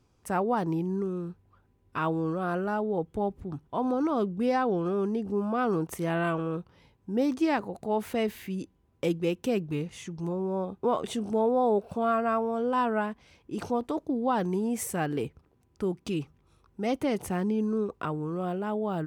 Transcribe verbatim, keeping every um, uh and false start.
tá wà nínú àwòrán aláwọ̀ pọ́pù. Ọmọ náà gbé àwòrán onígun márùn-ún ti ara wọn. Méjì àkọ́kọ́ fẹ́ fi ẹ̀gbẹ́kẹ̀gbẹ́ ṣùgbọ́n wọn ṣùgbọ́n wọn ò kan ara wọn lára. Ìkan tó kù wà ní ìsàlẹ̀ tòkè. Mẹ́tẹ̀ẹ̀ta nínú àwòrán aláwọ̀